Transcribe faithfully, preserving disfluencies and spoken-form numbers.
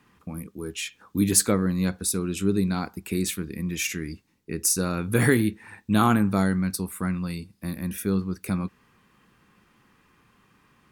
point, which we discover in the episode is really not the case for the industry. It's uh, very non-environmental friendly and, and filled with chemicals.